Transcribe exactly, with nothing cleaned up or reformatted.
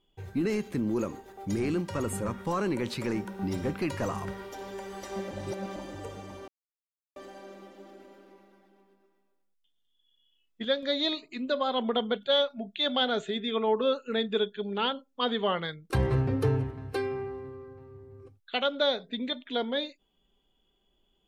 இணையத்தின் மூலம் மேலும் பல சிறப்பான நிகழ்ச்சிகளை நீங்கள் கேட்கலாம். இலங்கையில் இந்த வாரம் இடம்பெற்ற முக்கியமான செய்திகளோடு இணைந்திருக்கும் நான் மதிவாணன். கடந்த திங்கட்கிழமை